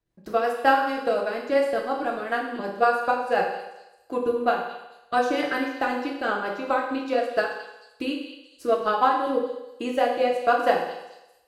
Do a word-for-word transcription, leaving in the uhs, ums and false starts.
ध्वस्ताक न्ही दोगांचे समप्रमाणात म्हत्व आसपाक जाय कुटुंबात अशें आनी तांची कामाची वांटणी जी आसता ती स्वभावानुरूप ही जाती आसपाक जाय।